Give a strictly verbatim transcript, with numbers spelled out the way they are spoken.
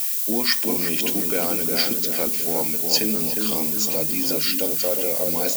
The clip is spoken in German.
Ursprünglich trug er eine Geschützplattform mit Zinnenkranz, da dieser Standseite am meisten